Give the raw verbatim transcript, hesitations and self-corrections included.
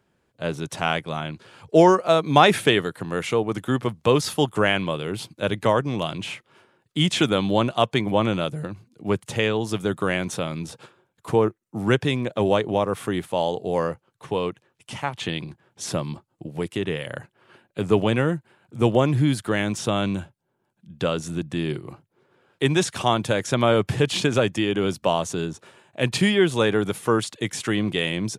as a tagline. Or uh, my favorite commercial with a group of boastful grandmothers at a garden lunch, each of them one-upping one another with tales of their grandsons, quote, ripping a whitewater freefall or, quote, catching some wicked air. The winner, the one whose grandson does the do. In this context, M I O pitched his idea to his bosses, and two years later, the first Extreme Games,